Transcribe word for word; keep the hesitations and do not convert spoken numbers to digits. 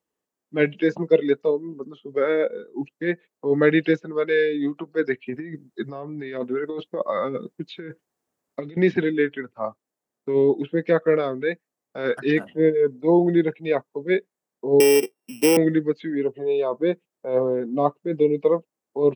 Meditation कर लेता हूँ मैं, मतलब सुबह अ, उठ के वो मेडिटेशन मैंने यूट्यूब पे देखी थी, नाम नहीं याद मेरे को उसका, अ, कुछ अग्नि से रिलेटेड था। तो उसमें क्या करना है हमने, अ, अच्छा, एक दो उँगली रखनी है आँखों पे, और दो उँगली बची हुई रखनी है यहाँ पे, अ, नाक पे दोनों तरफ, और